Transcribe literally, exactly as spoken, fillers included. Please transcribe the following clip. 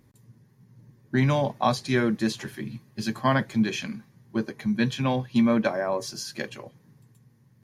Renal osteodystrophy is a chronic condition with a conventional hemodialysis schedule.